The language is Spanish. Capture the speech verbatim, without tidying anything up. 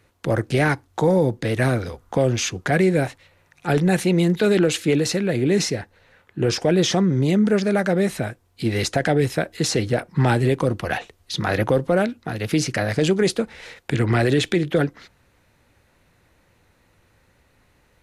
porque ha cooperado con su caridad al nacimiento de los fieles en la Iglesia, los cuales son miembros de la cabeza, y de esta cabeza es ella madre corporal. Es madre corporal, madre física de Jesucristo, pero madre espiritual